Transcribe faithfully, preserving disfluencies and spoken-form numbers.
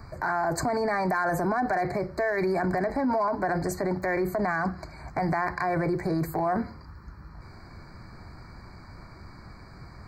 uh, twenty-nine dollars a month, but I paid thirty dollars. I'm going to pay more, but I'm just putting thirty dollars for now. And that I already paid for.